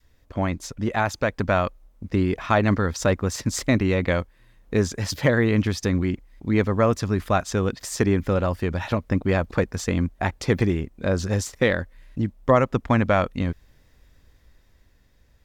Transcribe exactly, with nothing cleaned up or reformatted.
points. The aspect about the high number of cyclists in San Diego is is very interesting. We we have a relatively flat city in Philadelphia, but I don't think we have quite the same activity as as there. You brought up the point about, you know,